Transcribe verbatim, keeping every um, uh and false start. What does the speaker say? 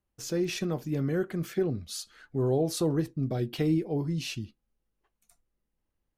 The of the American films were also written by Kei Ohishi.